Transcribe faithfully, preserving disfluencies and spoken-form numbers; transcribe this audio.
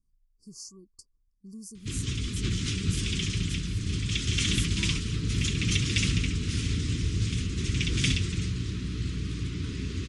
he shrieked, losing his